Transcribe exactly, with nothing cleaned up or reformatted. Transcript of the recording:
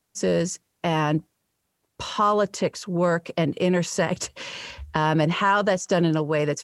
and politics work and intersect, um, and how that's done in a way that's